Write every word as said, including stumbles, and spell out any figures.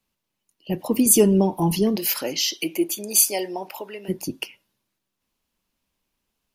L'approvisionnement en viande fraîche était initialement problématique.